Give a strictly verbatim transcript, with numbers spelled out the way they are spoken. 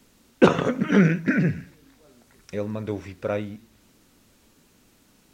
Ele mandou vir para aí